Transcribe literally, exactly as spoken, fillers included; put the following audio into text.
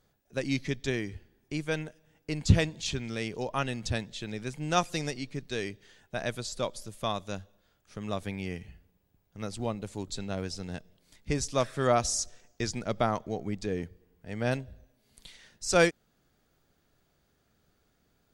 that you could do, even intentionally or unintentionally. There's nothing that you could do that ever stops the Father from loving you. And that's wonderful to know, isn't it? His love for us isn't about what we do. Amen? So